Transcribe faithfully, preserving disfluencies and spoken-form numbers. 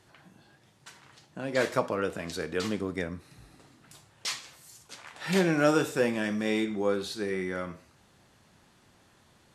And I got a couple other things I did. Let me go get them. And another thing I made was a um,